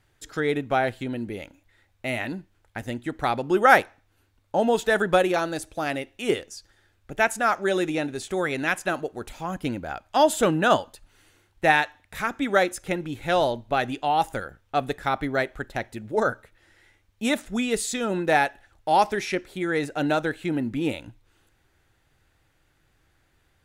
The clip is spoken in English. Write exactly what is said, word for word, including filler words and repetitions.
created by a human being. And I think you're probably right. Almost everybody on this planet is. But that's not really the end of the story, and that's not what we're talking about. Also note that copyrights can be held by the author of the copyright-protected work. If we assume that authorship here is another human being,